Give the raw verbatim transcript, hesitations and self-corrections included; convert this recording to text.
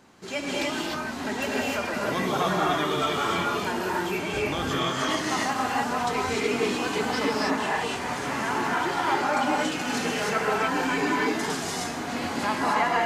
Zapowiada